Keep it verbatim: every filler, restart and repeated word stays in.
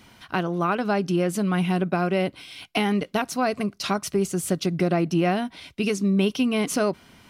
I had a lot of ideas in my head about it. And that's why I think Talkspace is such a good idea, because making it so